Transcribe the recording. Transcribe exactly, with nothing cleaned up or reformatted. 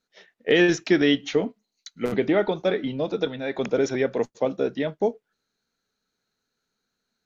Es que de hecho, lo que te iba a contar y no te terminé de contar ese día por falta de tiempo,